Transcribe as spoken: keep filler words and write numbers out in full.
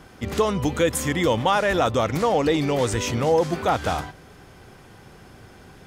Ton bucăți Rio Mare la doar nouă lei nouăzeci și nouă bucata.